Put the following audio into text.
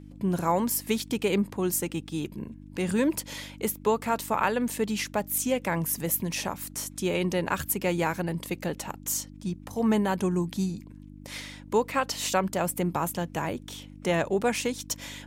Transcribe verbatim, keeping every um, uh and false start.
Raums wichtige Impulse gegeben. Berühmt ist Burckhardt vor allem für die Spaziergangswissenschaft, die er in den achtziger Jahren entwickelt hat, die Promenadologie. Burckhardt stammte aus dem Basler Deik, der Oberschicht,